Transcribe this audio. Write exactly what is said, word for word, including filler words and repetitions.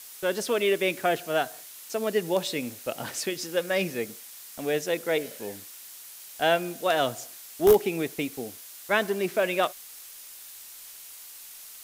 So I just want you to be encouraged by that. Someone did washing for us, which is amazing. And we're so grateful. Um, what else? Walking with people. Randomly phoning up